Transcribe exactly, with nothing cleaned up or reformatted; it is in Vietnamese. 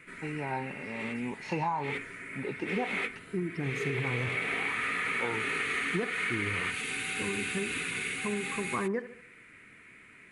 Xây uh, xây hai để kỹ nhất. Ui trời, xây hai à? Ừ. Nhất thì tôi thấy không không có ai nhất.